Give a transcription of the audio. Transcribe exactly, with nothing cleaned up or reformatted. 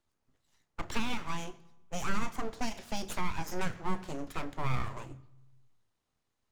Apparently, the autocomplete feature is not working temporarily.